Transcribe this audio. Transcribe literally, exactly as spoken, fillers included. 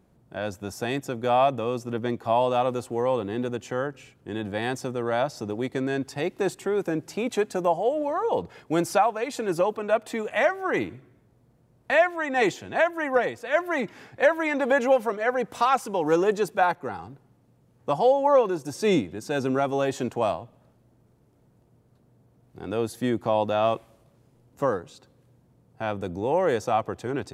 as the saints of God, those that have been called out of this world and into the church in advance of the rest, so that we can then take this truth and teach it to the whole world when salvation is opened up to every, every nation, every race, every, every individual from every possible religious background. The whole world is deceived, it says in Revelation twelve. And those few called out first have the glorious opportunity